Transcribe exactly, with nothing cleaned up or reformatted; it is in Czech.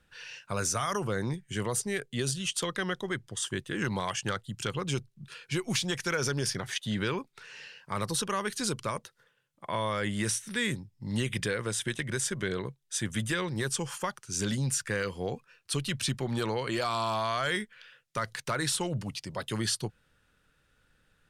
ale zároveň, že vlastně jezdíš celkem jakoby po světě, že máš nějaký přehled, že, že už některé země si navštívil a na to se právě chci zeptat, a jestli někde ve světě, kde jsi byl, si viděl něco fakt zlínského, co ti připomnělo, jaj, tak tady jsou buď ty Baťovy stopy,